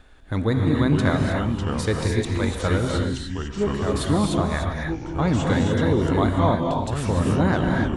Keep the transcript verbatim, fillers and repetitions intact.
And when he went out, he said to his playfellows, "Look how smart I am. I am going to play with my heart to foreign land."